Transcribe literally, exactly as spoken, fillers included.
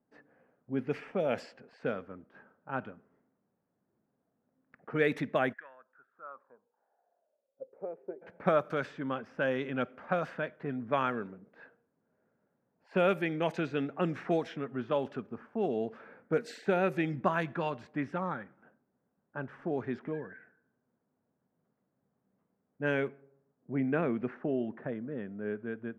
with the first servant, Adam, created by God to serve him. A perfect purpose, you might say, in a perfect environment, serving not as an unfortunate result of the fall, but serving by God's design and for his glory. Now, we know the fall came in, the, the, the,